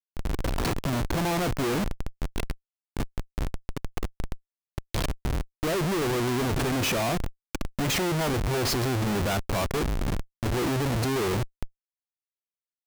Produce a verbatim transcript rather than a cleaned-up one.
Now come on up here. Right here where we're going to finish off, make sure you have a pair of scissors in your back pocket. What you're going to do